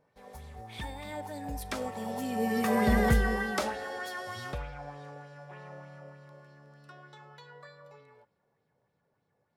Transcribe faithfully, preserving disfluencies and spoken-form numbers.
Heaven's with you.